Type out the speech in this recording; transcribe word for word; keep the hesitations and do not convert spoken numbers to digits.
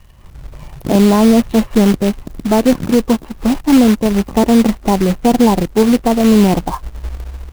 En años recientes, varios grupos supuestamente buscaron restablecer la República de Minerva.